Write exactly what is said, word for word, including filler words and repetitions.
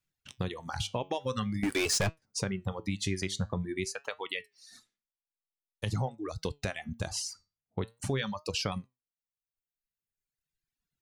Nagyon más. Abban van a művészet, szerintem a dé jézésnek a művészete, hogy egy, egy hangulatot teremtesz, hogy folyamatosan